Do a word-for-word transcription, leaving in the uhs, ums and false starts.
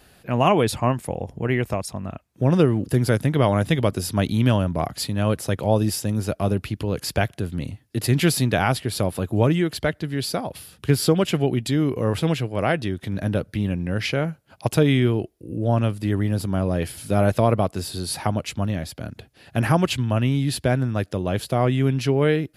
in a lot of ways harmful. What are your thoughts on that? One of the things I think about when I think about this is my email inbox. You know, it's like all these things that other people expect of me. It's interesting to ask yourself, like, what do you expect of yourself? Because so much of what we do, or so much of what I do, can end up being inertia. I'll tell you one of the arenas of my life that I thought about this is how much money I spend. And how much money you spend and like the lifestyle you enjoy